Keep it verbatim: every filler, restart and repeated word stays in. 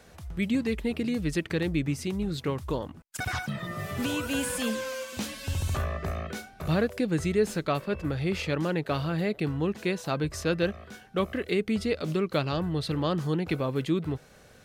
Video देखने के लिए विजिट करें B B C news dot com. B B C. Bharat के वजीर सकाफत महेश शर्मा ने कहा है कि मुल्क के साबिक सदर डॉक्टर ए पी जे अब्दुल कलाम मुसलमान होने के बावजूद